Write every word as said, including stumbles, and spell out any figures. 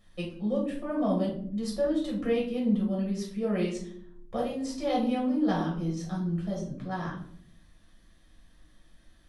looked for a moment disposed to break into one of his furies, but instead he only laughed his unpleasant laugh.